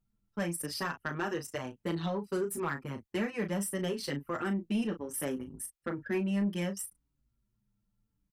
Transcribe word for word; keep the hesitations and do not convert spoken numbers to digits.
Place to shop for Mother's Day, then Whole Foods Market. They're your destination for unbeatable savings, from premium gifts